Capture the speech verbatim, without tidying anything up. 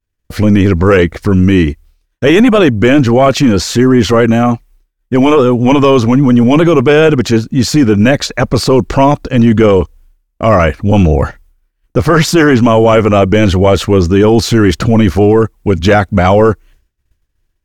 Definitely need a break from me. Hey, anybody binge watching a series right now? You know, one of the, one of those when when you want to go to bed, but you you see the next episode prompt and you go, all right, one more. The first series my wife and I binge watched was the old series twenty-four with Jack Bauer.